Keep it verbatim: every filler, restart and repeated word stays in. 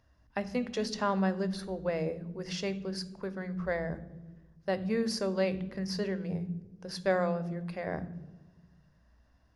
I think just how my lips will weigh, with shapeless, quivering prayer, that you so late consider me, the sparrow of your care.